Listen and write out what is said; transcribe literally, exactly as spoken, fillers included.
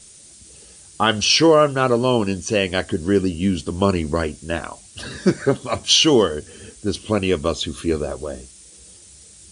I'm sure I'm not alone in saying I could really use the money right now. I'm sure there's plenty of us who feel that way.